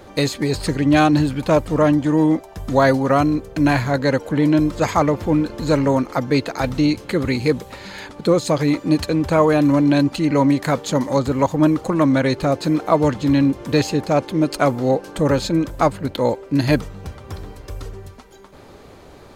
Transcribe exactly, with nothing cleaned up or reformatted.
إس بي إس تغرينيان هزبتات ورانجرو واي وران ناي هاجر كلينن زحالفون زلون عبيت عدي كبري هب بتوسخي نتنتاويان وننتي لومي كابتسوم عوزلخمن كل مريتاتن أبورجنن دسيتات متأبو تورسن أفلتو نهب